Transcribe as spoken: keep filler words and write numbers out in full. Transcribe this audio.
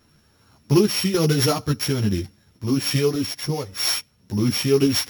Blue Shield is opportunity. Blue Shield is choice. Blue Shield is